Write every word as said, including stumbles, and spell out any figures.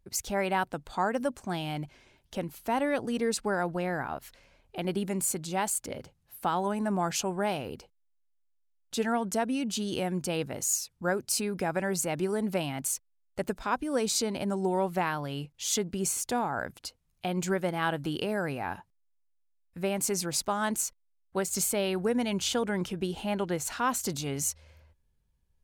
groups carried out the part of the plan Confederate leaders were aware of and had even suggested following the Marshall Raid. General W G M Davis wrote to Governor Zebulon Vance that the population in the Laurel Valley should be starved and driven out of the area. Vance's response was to say women and children could be handled as hostages,